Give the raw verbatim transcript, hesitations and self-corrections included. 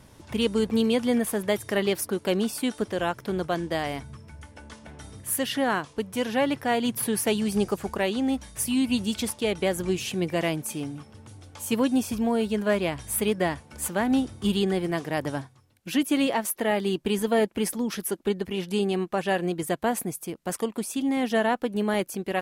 Требуют немедленно создать королевскую комиссию по теракту на Бандая. США поддержали коалицию союзников Украины с юридически обязывающими гарантиями. Сегодня седьмое января, среда. С вами Ирина Виноградова. Жителей Австралии призывают прислушаться к предупреждениям о пожарной безопасности, поскольку сильная жара поднимает температуру